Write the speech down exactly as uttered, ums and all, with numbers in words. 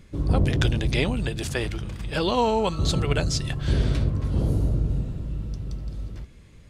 That'd be good in the game, wouldn't it? If they'd hello and somebody would answer you.